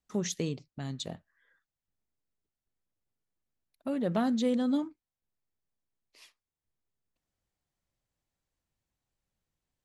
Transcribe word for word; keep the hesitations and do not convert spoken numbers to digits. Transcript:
Hoş değil bence. Öyle ben Ceylan'ım.